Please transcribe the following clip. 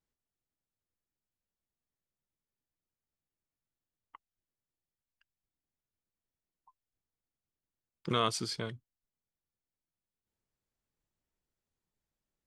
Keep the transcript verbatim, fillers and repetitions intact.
Nossa senhora.